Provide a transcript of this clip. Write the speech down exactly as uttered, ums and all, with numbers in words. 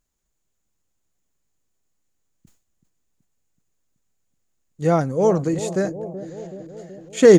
Yani orada işte şey